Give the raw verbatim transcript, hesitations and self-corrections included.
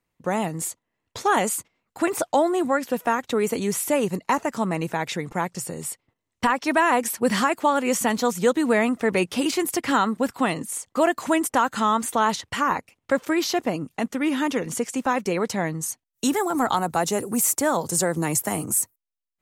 brands. Plus, Quince only works with factories that use safe and ethical manufacturing practices. Pack your bags with high-quality essentials you'll be wearing for vacations to come with Quince. Go to quince.com slash pack for free shipping and three sixty-five day returns. Even when we're on a budget, we still deserve nice things.